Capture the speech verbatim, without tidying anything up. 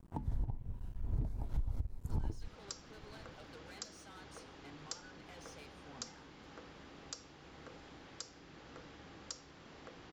Classical equivalent of the Renaissance and modern essay format.